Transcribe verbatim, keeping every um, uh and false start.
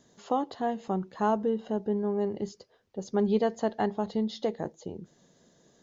Vorteil von Kabelverbindungen ist, dass man jederzeit einfach den Stecker ziehen